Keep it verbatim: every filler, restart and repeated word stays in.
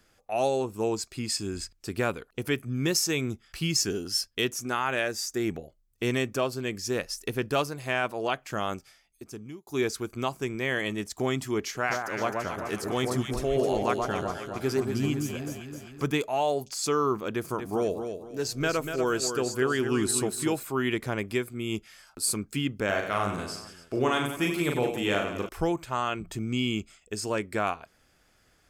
all of those pieces together. If it's missing pieces, it's not as stable and it doesn't exist. If it doesn't have electrons, it's a nucleus with nothing there, and it's going to attract electrons. It's going to pull electrons because it needs that. But they all serve a different role. This metaphor is still very loose, so feel free to kind of give me some feedback on this. But when I'm thinking about the atom, the proton to me is like God.